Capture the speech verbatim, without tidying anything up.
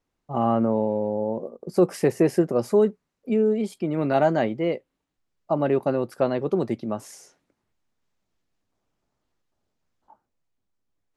あの、即節制するとか、そういう意識にもならないで、あまりお金を使わないこともできます。